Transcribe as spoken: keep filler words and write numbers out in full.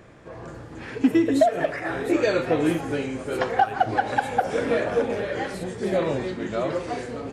He got a police thing set up. He got a speak out.